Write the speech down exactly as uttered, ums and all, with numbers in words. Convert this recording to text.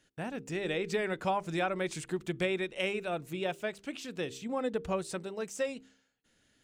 That it did. A J and McCall for the Automatrix Group debate at eight on V F X. Picture this. You wanted to post something like, say,